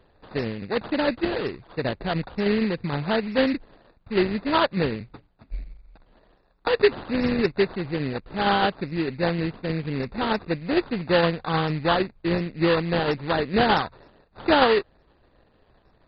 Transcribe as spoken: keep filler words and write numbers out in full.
What should I do? Should I come clean with my husband? Please help me. I could see if this is in your past, if you had done these things in your past, but this is going on right in your marriage right now. So,